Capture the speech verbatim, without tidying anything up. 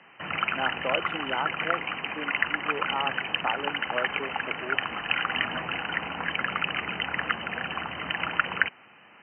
Nach deutschem Jagdrecht sind diese Art Fallen heute verboten.